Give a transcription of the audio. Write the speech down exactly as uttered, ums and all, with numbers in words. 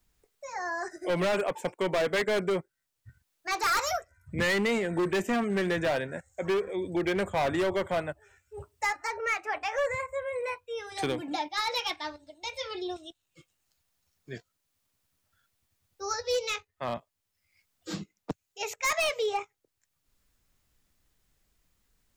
उमरा अब सबको बाय बाय कर दो। मैं जा रही हूँ। नहीं नहीं, गुड्डे से हम मिलने जा रहे हैं। अभी गुड्डे ने खा लिया होगा खाना, तब तक मैं छोटे गुड्डे से मिल लेती हूँ। जब गुड्डा खा लेगा तब गुड्डे से मिल लूंगी। तू भी ना? हाँ। किसका बेबी है?